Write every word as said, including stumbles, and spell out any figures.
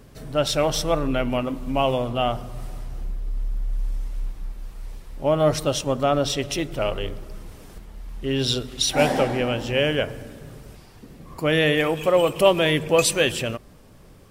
da se osvrnemo malo na ono što smo danas i čitali iz Svetog evanđelja, koje je upravo tome i posvećeno.